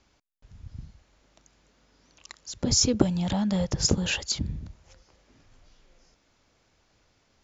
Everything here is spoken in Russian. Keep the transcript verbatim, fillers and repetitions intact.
спасибо не рада это слышать